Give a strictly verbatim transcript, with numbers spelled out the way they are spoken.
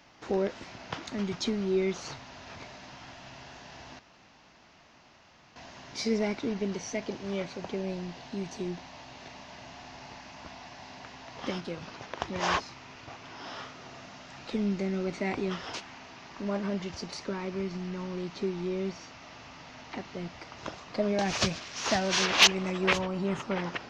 port into two years. This has actually been the second year for doing YouTube. Thank you. Yes. Couldn't done it without you. one hundred subscribers in only two years. Epic. Come here, Rocky. Celebrate, even though you were only here for